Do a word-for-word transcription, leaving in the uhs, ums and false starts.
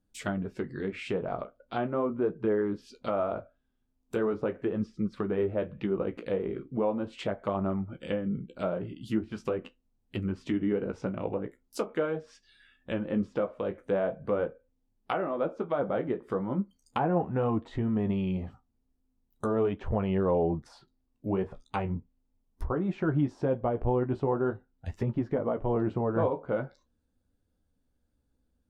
trying to figure his shit out. I know that there's uh there was like the instance where they had to do like a wellness check on him, and uh he was just like in the studio at S N L like, what's up guys, and and stuff like that. But I don't know, that's the vibe I get from him. I don't know too many early twenty year olds with, I'm pretty sure he's said bipolar disorder. I think he's got bipolar disorder. Oh, okay.